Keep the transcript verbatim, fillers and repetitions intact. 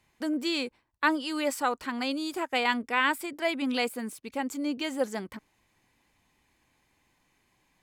दि आं U. S. आव थांनायनि थाखाय आं गासै ड्राइभिं लाइसेन्स बिखान्थिनि गेजेरजों थां।